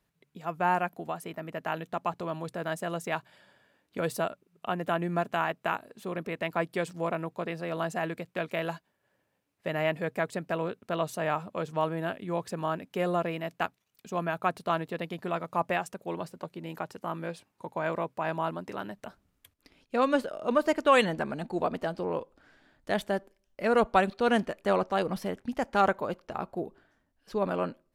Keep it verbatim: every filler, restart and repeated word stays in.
ihan väärä kuva siitä, mitä täällä nyt tapahtuu. Mä muistan jotain sellaisia, joissa annetaan ymmärtää, että suurin piirtein kaikki olisi vuorannut kotinsa jollain säilyketölkeillä Venäjän hyökkäyksen pelossa ja olisi valmiina juoksemaan kellariin, että Suomea katsotaan nyt jotenkin kyllä aika kapeasta kulmasta. Toki niin katsotaan myös koko Eurooppaa ja maailmantilannetta. Ja on myös, on myös ehkä toinen tämmöinen kuva, mitä on tullut tästä, että Eurooppa on niin toden teolla tajunnut se, että mitä tarkoittaa, kun Suomella on